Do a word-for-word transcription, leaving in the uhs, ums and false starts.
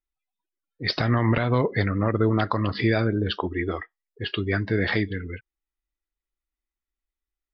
Está nombrado en honor de una conocida del descubridor, estudiante de Heidelberg.